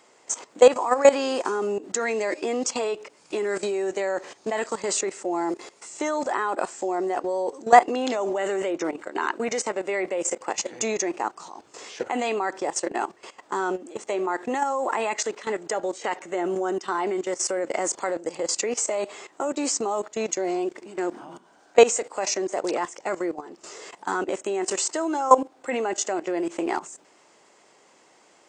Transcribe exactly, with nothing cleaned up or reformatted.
they've already, um, during their intake interview, their medical history form, filled out a form that will let me know whether they drink or not. We just have a very basic question. Okay. Do you drink alcohol? Sure. And they mark yes or no. Um, if they mark no, I actually kind of double check them one time and just sort of as part of the history say, oh, do you smoke? Do you drink? You know, basic questions that we ask everyone. Um, if the answer's still no, pretty much don't do anything else.